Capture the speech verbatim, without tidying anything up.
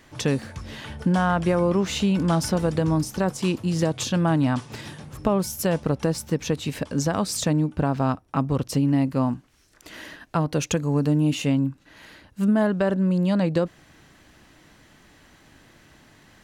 Czech. Na Białorusi masowe demonstracje i zatrzymania. W Polsce protesty przeciw zaostrzeniu prawa aborcyjnego. A oto szczegóły doniesień. W Melbourne minionej doby